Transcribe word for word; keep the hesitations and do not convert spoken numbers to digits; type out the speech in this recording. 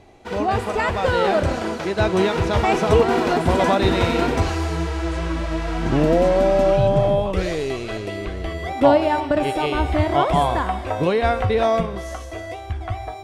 Bos catur. Kita goyang sama-sama malam hari ini. Wow. Goyang bersama Verosta. Goyang Dior.